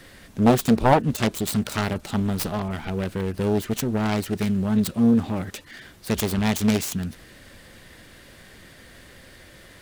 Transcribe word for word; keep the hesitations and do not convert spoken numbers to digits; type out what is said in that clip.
The most important types of Sankara Dhammas are, however, those which arise within one's own heart, such as imagination and